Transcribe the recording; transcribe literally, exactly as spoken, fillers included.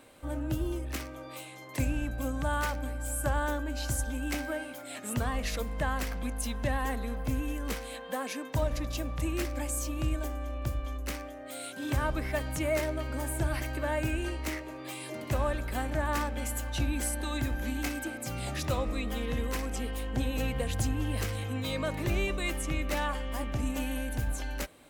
Мир, ты была бы самой счастливой. Знаешь, он так бы тебя любил, даже больше, чем ты просила. Я бы хотела в глазах твоих только радость чистую видеть, чтобы ни люди, ни дожди не могли бы тебя обидеть.